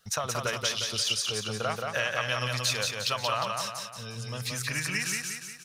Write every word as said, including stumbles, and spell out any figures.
Więc ale wydaje mi się, że to jest wszystko jeden draft, a mianowicie Ja Morant z Memphis Grizzlies